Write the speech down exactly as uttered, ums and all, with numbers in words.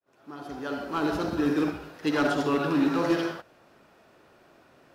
maa ngi sant yàlla maa ngi sant di leen gërëm te ñaan suuf loolu dafa ñu tawfeex